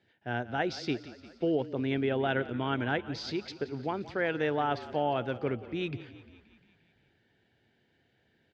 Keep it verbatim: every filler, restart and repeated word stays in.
Uh, they sit fourth on the N B L ladder at the moment, eight and six, but won three out of their last five. They've got a big